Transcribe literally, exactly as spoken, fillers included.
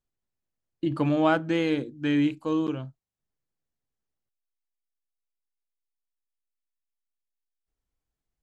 ¿Y cómo vas de, de disco duro?